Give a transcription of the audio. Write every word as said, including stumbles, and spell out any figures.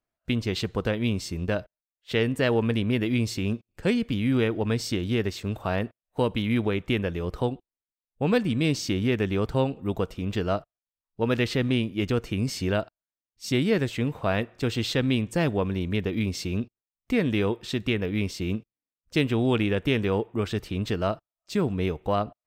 并且是不断运行的。神在我们里面的运行，可以比喻为我们血液的循环，或比喻为电的流通。我们里面血液的流通如果停止了，我们的生命也就停息了。血液的循环就是生命在我们里面的运行，电流是电的运行。建筑物里的电流若是停止了，就没有光，